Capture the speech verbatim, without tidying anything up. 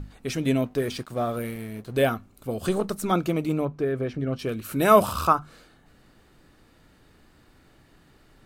יש מדינות שכבר, אתה יודע, כבר הוכיחו את עצמן כמדינות, ויש מדינות שלפני ההוכחה.